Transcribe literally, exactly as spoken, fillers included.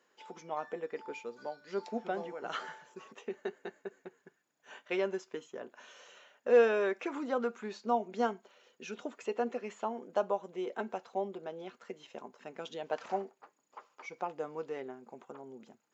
Il faut que je me rappelle de quelque chose. Bon, je coupe, hein, bon, du voilà. Rien de spécial. Euh, que vous dire de plus? Non, bien. Je trouve que c'est intéressant d'aborder un patron de manière très différente. Enfin, quand je dis un patron, je parle d'un modèle, hein, comprenons-nous bien.